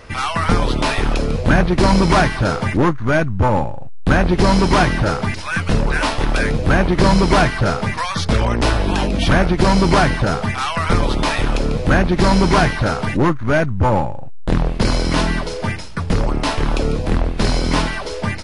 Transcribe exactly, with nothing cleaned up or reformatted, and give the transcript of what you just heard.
Powerhouse layup. Magic on the blacktop. Work that ball. Magic on the blacktop. Slam it down the back. Magic on the blacktop. Cross court. Magic on the blacktop. Powerhouse layup. Magic on the blacktop. Work that ball.